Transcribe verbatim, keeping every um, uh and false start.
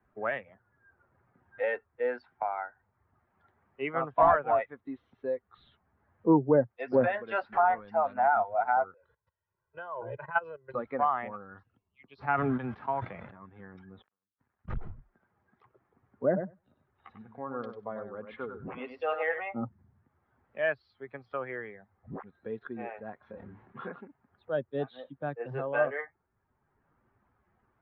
way. It is far. Even uh, farther. fifty-six. Ooh, where? It's where? been just fine till now. What happened? No, it hasn't been like fine. You just haven't been talking. Down here in this. Where? In the corner by a red shirt. Can you still hear me? Huh? Yes, we can still hear you. It's basically the exact same. That's right, bitch. You back the hell up.